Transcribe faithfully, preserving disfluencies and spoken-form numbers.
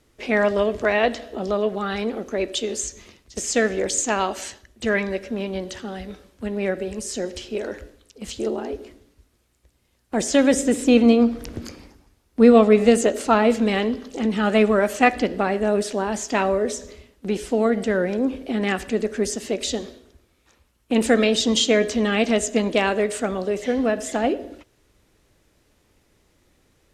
Prepare a little bread, a little wine, or grape juice to serve yourself during the communion time when we are being served here, if you like. Our service this evening, we will revisit five men and how they were affected by those last hours before, during, and after the crucifixion. Information shared tonight has been gathered from a Lutheran website.